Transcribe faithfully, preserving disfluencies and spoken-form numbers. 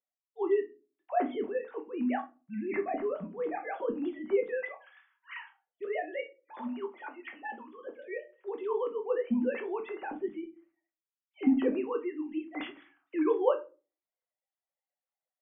我觉得关系会很微妙，一个关系会很微妙，然后你自己也觉得说有点累，然后你又不想去承担这么多的责任。我觉得我做过的行为是我只想自己先证明我自己努力，但是比如我